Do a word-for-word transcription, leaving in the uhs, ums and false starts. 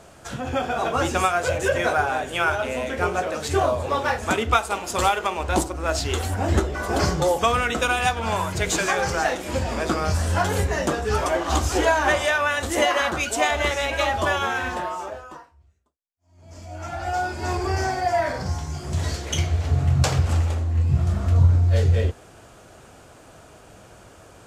ビートマガジンスキューバには、えー、頑張ってほしいと思う。まあ、リッパーさんもソロアルバムを出すことだし、僕のリトライラブもチェックしておいてください。お願いします。